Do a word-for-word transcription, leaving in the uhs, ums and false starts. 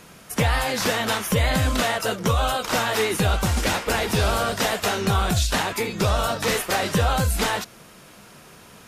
Пускай же нам всем этот год повезет. Как пройдет эта ночь, так и год весь пройдет, значит.